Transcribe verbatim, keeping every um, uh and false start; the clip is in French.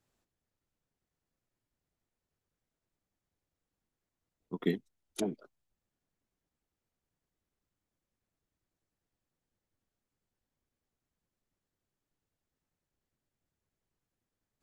Ok.